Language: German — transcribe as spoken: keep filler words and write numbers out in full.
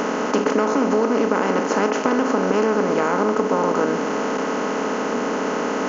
Die Knochen wurden über eine Zeitspanne von mehreren Jahren geborgen.